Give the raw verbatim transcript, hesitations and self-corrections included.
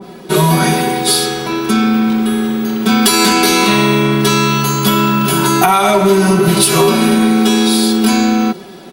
I will rejoice.